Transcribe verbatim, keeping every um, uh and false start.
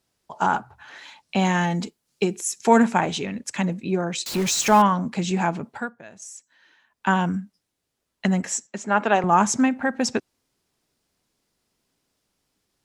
up, and it's fortifies you, and it's kind of you're you're strong because you have a purpose. Um, and then it's not that I lost my purpose, but